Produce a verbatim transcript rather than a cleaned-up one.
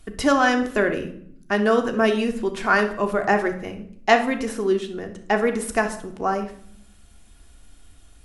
Until I am thirty, I know that my youth will triumph over everything, every disillusionment, every disgust with life.